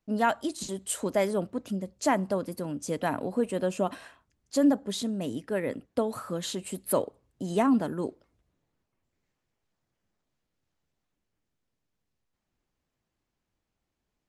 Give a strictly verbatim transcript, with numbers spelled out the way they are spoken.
你要一直处在这种不停的战斗的这种阶段，我会觉得说，真的不是每一个人都合适去走一样的路。